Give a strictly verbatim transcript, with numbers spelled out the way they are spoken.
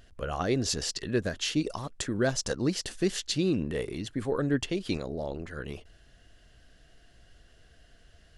but I insisted that she ought to rest at least fifteen days before undertaking a long journey.